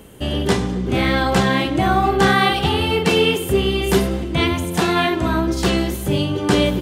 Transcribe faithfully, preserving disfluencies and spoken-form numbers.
Now I know my A B Cs. Next time, won't you sing with